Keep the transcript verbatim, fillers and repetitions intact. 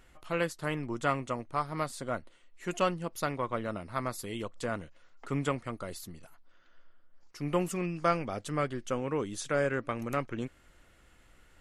팔레스타인 무장정파 하마스 간 휴전 협상과 관련한 하마스의 역제안을 긍정평가했습니다. 중동 순방 마지막 일정으로 이스라엘을 방문한 블링